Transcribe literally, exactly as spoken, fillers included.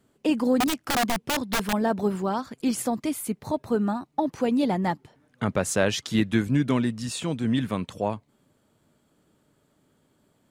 Égrognés comme des porcs devant l'abreuvoir, ils sentaient ses propres mains empoigner la nappe. Un passage qui est devenu dans l'édition deux mille vingt-trois